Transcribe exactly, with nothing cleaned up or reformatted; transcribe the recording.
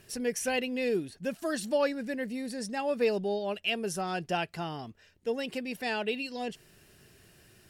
Some exciting news. The first volume of interviews is now available on Amazon dot com. The link can be found at Eat Lunch.